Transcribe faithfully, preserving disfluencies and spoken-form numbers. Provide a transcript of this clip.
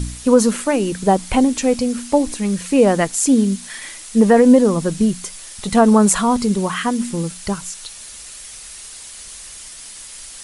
He was afraid, with that penetrating, faltering fear that seemed, in the very middle of a beat, to turn one's heart into a handful of dust.